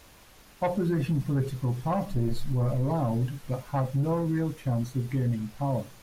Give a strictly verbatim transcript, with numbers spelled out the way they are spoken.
Opposition political parties were allowed but had no real chance of gaining power.